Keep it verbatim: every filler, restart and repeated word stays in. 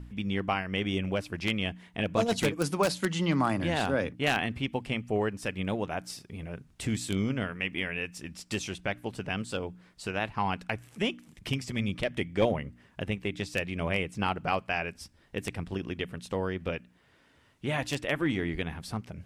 be nearby or maybe in West Virginia, and a bunch oh, that's of right. It was the West Virginia miners, yeah, right? Yeah, and people came forward and said, you know, well, that's you know too soon, or maybe or it's it's disrespectful to them. So so that haunt, I think Kings Dominion kept it going. I think they just said, you know, hey, it's not about that. It's it's a completely different story. But yeah, just every year you're going to have something.